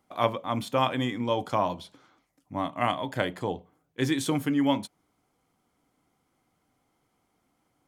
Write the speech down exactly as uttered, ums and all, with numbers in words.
I've, I'm starting eating low carbs. I'm like, all right, okay, cool. Is it something you want?